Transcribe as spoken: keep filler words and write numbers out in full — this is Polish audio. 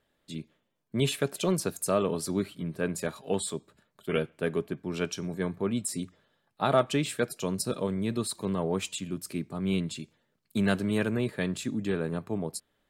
nie świadczące wcale o złych intencjach osób, które tego typu rzeczy mówią policji, a raczej świadczące o niedoskonałości ludzkiej pamięci i nadmiernej chęci udzielenia pomocy.